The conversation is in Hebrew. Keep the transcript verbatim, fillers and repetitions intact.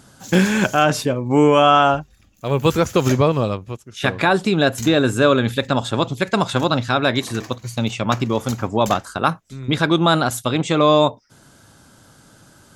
השבוע. אבל פודקאסט טוב, דיברנו עליו. שקלתי אם להצביע לזה או למפלגת המחשבות. מפלגת המחשבות, אני חייב להגיד שזה פודקאסט אני שמעתי באופן קבוע בהתחלה. מיכה גודמן, הספרים שלו